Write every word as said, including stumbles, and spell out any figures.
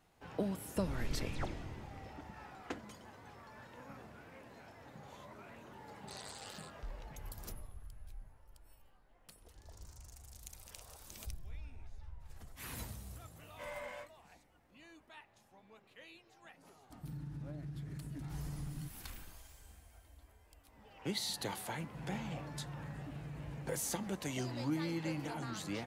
Authority. This stuff ain't bad. But somebody who really knows the